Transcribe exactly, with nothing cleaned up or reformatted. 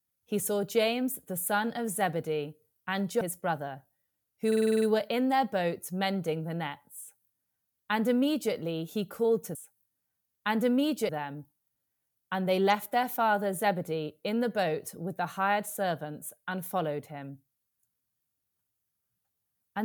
he saw James, the son of Zebedee, and John, his brother, who were in their boat mending the nets. And immediately he called to them, and immediately them, and they left their father Zebedee in the boat with the hired servants and followed him.